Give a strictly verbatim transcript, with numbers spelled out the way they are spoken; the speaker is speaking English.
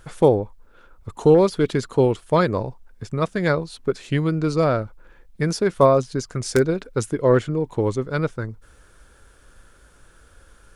four. A cause which is called final is nothing else but human desire, insofar as it is considered as the original cause of anything.